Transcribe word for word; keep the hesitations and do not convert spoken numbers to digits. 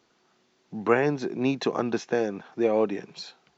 Brands need to understand their audience.